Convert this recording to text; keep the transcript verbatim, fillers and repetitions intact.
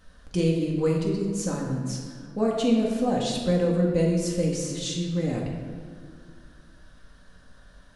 Davy waited in silence, watching a flush spread over Betty's face as she read.